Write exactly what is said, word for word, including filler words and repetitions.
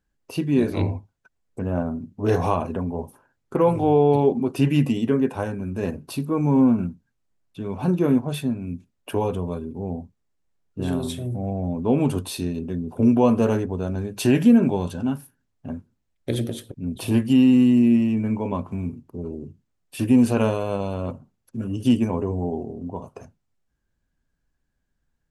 티비에서 음, 그냥 외화 이런 거 그런 음, 거 뭐 디비디 이런 게 다였는데 지금은 지금 환경이 훨씬 좋아져가지고 그치, 그치. 그냥 어 너무 좋지. 이렇게 공부한다라기보다는 즐기는 거잖아. 그냥, 그치, 그치, 음, 그치. 즐기는 것만큼 그 즐기는 사람을 이기기는 어려운 것 같아.